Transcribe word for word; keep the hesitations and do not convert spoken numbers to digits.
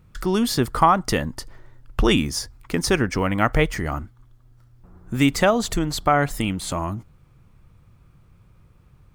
exclusive content, please consider joining our Patreon. The Tales to Inspire theme song